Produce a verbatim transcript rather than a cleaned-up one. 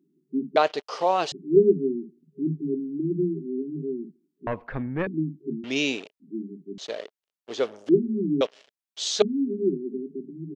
We've got to cross of commitment to me, say. There's a video so